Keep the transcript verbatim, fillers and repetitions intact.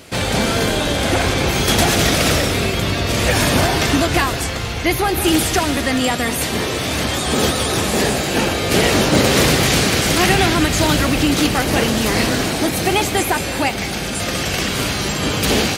Look out! This one seems stronger than the others. I don't know how much longer we can keep our footing here. Let's finish this up quick.